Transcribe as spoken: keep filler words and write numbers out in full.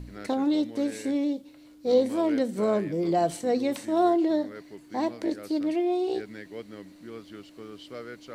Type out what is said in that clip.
Quand l'été fut, et vole, vole, la feuille folle, à petit bruit.